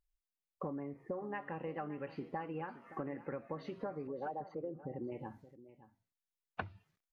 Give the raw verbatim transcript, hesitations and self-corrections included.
Comenzó una carrera universitaria con el propósito de llegar a ser enfermera.